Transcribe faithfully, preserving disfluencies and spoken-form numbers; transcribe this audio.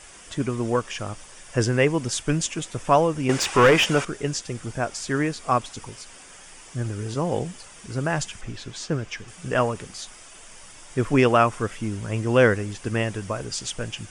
of the workshop has enabled the spinstress to follow the inspiration of her instinct without serious obstacles, and the result is a masterpiece of symmetry and elegance, if we allow for a few angularities demanded by the suspension.